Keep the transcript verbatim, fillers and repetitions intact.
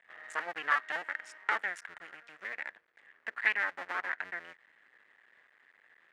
Some will be knocked over, others completely diluted. The crater of the water underneath